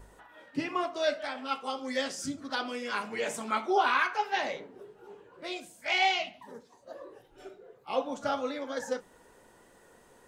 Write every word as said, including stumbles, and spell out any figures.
Quem mandou ele terminar com a mulher às cinco da manhã? As mulheres são magoadas, velho. Bem feito. Aí o Gustavo Lima vai ser...